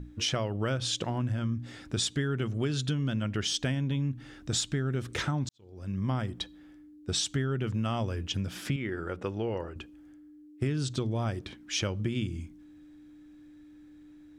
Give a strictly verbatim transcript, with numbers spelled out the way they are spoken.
shall rest on him, the spirit of wisdom and understanding, the spirit of counsel and might, the spirit of knowledge and the fear of the Lord. His delight shall be